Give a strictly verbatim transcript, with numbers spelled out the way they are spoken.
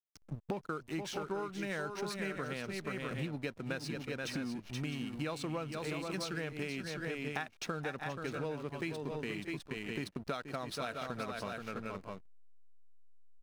Booker extraordinaire, Tristan Abraham, Abraham, he will get the message, get to me. He also runs an Instagram page at Turned Out a Punk, as well as a Facebook page, facebook dot com slash Turned Out a Punk.